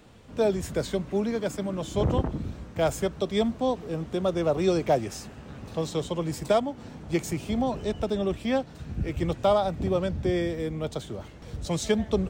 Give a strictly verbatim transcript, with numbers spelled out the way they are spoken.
La licitación pública que hacemos nosotros cada cierto tiempo en temas de barrido de calles. Entonces nosotros licitamos y exigimos esta tecnología eh, que no estaba antiguamente en nuestra ciudad. Son ciento